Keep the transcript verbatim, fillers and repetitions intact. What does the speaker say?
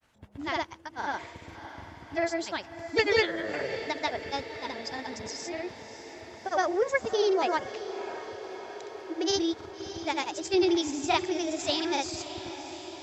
That, uh, there's, there's like, that, that, that, that, that was unnecessary. But, but we were thinking, like, like, maybe that it's going to be exactly the same as